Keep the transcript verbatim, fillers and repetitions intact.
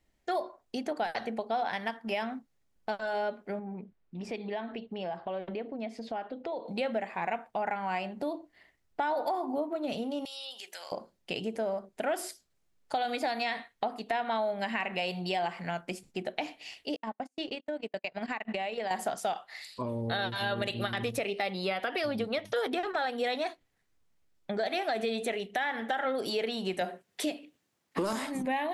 Tuh, itu Kak, tipe kalau anak yang eh, belum bisa dibilang pick me lah. Kalau dia punya sesuatu tuh, dia berharap orang lain tuh tahu, oh gue punya ini nih, gitu. Kayak gitu. Terus, kalau misalnya, oh kita mau ngehargain dia lah, notice gitu. Eh, ih apa sih itu gitu. Kayak menghargai lah, sok-sok eh, menikmati Oh, cerita dia. Tapi ujungnya tuh dia malah ngiranya, enggak dia nggak jadi cerita, ntar lu iri gitu. Kayak, lah, apaan banget.